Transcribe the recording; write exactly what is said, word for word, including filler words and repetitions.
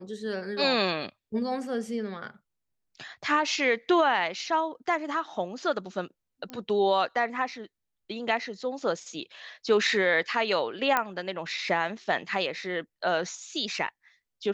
就是那种嗯，红棕色系的吗？它是对稍，但是它红色的部分呃不多，但是它是应该是棕色系，就是它有亮的那种闪粉，它也是呃细闪，就